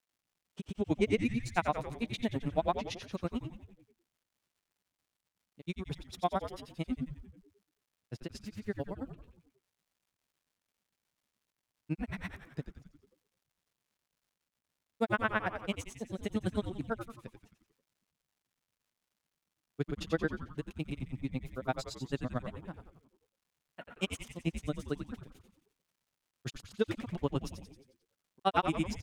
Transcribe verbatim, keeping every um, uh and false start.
He will give you salvation and wash you clean. If you respond to him as this your Lord, instantly perfect. Which we're living for us to live right now. Instantly perfect. We're still capable of